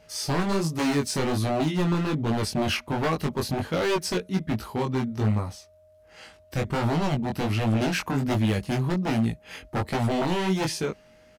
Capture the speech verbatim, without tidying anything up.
Соня, здається, розуміє мене, бо насмішкувато посміхається і підходить до нас. Ти повинен бути вже в ліжку в дев'ятій годині, поки вмиєшся.